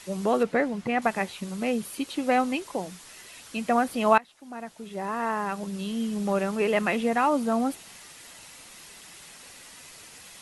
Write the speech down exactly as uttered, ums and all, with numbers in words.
Um bolo, eu pergunto, tem abacaxi no meio? Se tiver, eu nem como. Então, assim, eu acho que o maracujá, o ninho, o morango, ele é mais geralzão, assim.